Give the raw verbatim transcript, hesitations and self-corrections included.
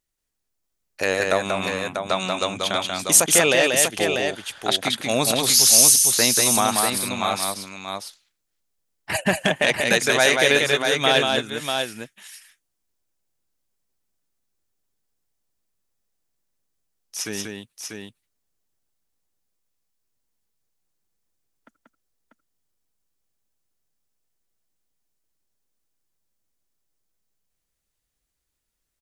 É, dá um, é, dá um, dá um, dá um tchan. Isso aqui é leve, isso aqui é leve, tipo, acho que onze por cento no máximo, no máximo, no máximo. É que daí você vai querer ver mais, ver mais, né? Sim, sim, sim.